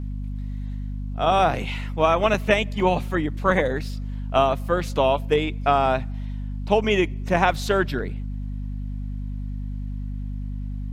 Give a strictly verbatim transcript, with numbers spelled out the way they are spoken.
Uh, well, I want to thank you all for your prayers. Uh, first off, they uh, told me to, to have surgery.